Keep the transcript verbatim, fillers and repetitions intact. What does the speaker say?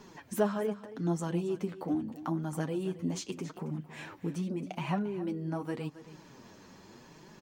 ظهرت نظرية الكون أو نظرية نشأة الكون، ودي من أهم النظريات